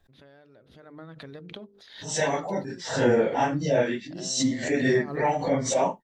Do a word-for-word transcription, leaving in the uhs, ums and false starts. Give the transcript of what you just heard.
فعلًا، فعلًا ما أنا كلّمته C'est un coin d'être, heu, ami avec lui s'il fait des plans comme ça.